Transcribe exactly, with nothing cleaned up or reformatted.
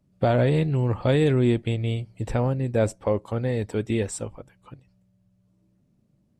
برای نورهای روی بینی می توانید از پاککن اتودی استفاده کنید.